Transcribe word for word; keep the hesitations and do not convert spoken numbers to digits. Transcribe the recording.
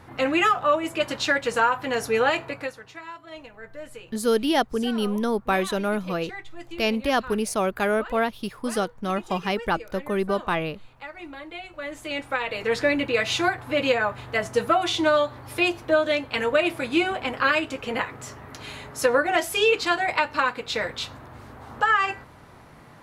And we don't always get to church as often as we like because we're traveling and we're busy. যদি আপুনি নিম্ন উপাৰ্জনৰ হয় তেন্তে আপুনি চৰকাৰৰ পৰা শিশু যত্নৰ সহায় প্ৰাপ্ত কৰিব পাৰে। Every Monday, Wednesday and Friday there's going to be a short video that's devotional, faith building and a way for you and I to connect. So we're going to see each other at Pocket Church. Bye.